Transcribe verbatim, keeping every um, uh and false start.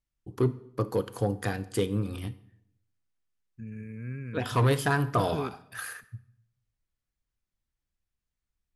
ปุ๊บปรากฏโครงการเจ๊งอย่างเงี้ยอืมแล้วเขาไม่สร้างต่อก็คือ